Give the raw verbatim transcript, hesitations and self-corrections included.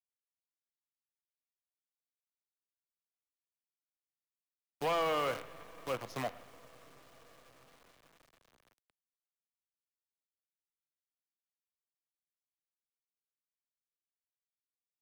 Ouais, ouais, ouais, ouais, forcément.